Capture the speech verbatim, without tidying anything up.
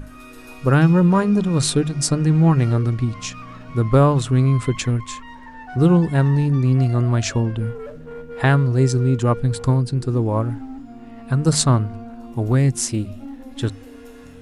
But I am reminded of a certain Sunday morning on the beach, the bells ringing for church, little Emily leaning on my shoulder, Ham lazily dropping stones into the water, and the sun, away at sea, just